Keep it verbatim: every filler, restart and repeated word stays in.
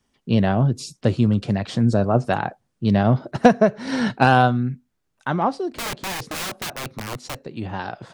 You know, it's the human connections. I love that, you know. um, I'm also kind of curious about that like mindset that you have.